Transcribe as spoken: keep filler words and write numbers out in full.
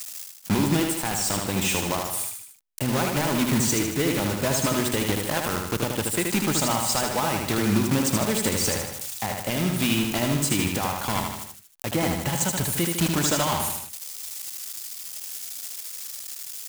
Movement has something she'll love. And right now you can save big on the best Mother's Day gift ever with up to fifty percent off site-wide during Movement's Mother's Day sale at M V M T dot com. Again, that's up to fifty percent off.